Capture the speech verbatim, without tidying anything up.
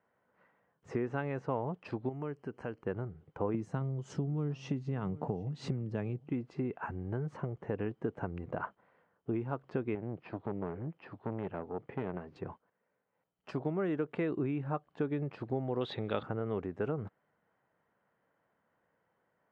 세상에서 죽음을 뜻할 때는 더 이상 숨을 쉬지 않고 심장이 뛰지 않는 상태를 뜻합니다. 의학적인 죽음을 죽음이라고 표현하죠. 죽음을 이렇게 의학적인 죽음으로 생각하는 우리들은